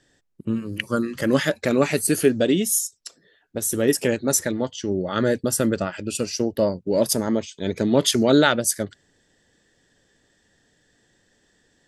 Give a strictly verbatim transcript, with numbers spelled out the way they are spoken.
مم. وكان كان واحد كان واحد صفر لباريس. بس باريس كانت ماسكه الماتش وعملت مثلا بتاع حداشر شوطه، وارسنال عمل يعني كان ماتش مولع، بس كان